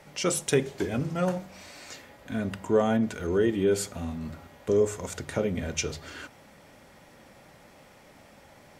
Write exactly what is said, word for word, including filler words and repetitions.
Just take the end mill and grind a radius on both of the cutting edges.